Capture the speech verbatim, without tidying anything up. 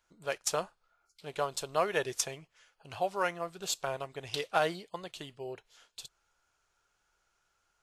vector. I'm going to go into node editing, and hovering over the span, I'm going to hit A on the keyboard to